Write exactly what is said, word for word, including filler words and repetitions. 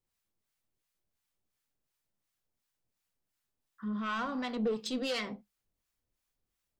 हाँ, मैंने बेची भी है।